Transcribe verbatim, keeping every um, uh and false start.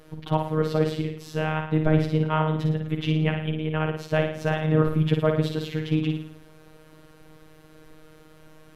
Topfer Associates, uh, they're based in Arlington, Virginia, in the United States, uh, and they're a future-focused strategic